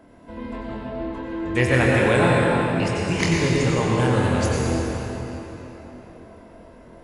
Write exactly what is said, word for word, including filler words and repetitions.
Desde la antigüedad, este dígito encerró un halo de misterio.